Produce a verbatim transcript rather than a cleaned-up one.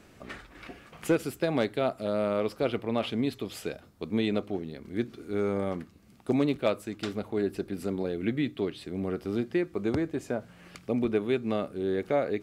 Це система, яка розкаже про наше місто все. От ми її наповнюємо. Від комунікацій, які знаходяться під землею, в будь-якій точці ви можете зайти, подивитися, там буде видно, яка